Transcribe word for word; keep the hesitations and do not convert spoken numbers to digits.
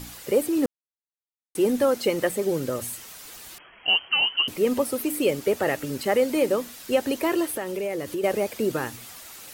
tres minutos ciento ochenta segundos. Tiempo suficiente para pinchar el dedo y aplicar la sangre a la tira reactiva.